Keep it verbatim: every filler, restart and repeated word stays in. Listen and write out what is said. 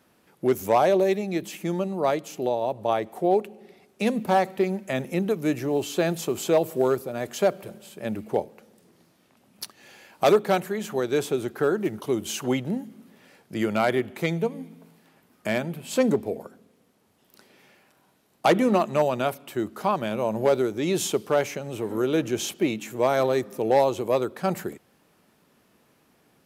with violating its human rights law by, quote, impacting an individual's sense of self-worth and acceptance, end of quote. Other countries where this has occurred include Sweden, the United Kingdom, and Singapore. I do not know enough to comment on whether these suppressions of religious speech violate the laws of other countries.